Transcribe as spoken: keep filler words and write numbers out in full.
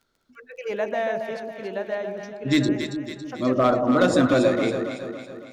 Twitter के लिए अलग है, फेसबुक के लिए अलग है, यूट्यूब के लिए जी, जी, अलग है, जी, जी, जी। सब मैं बता जगह देता हूँ, बड़ा सिंपल है। एक